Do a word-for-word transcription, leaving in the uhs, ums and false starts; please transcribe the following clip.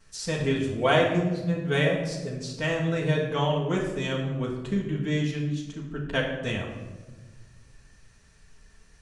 sent his wagons in advance, and Stanley had gone with them with two divisions to protect them.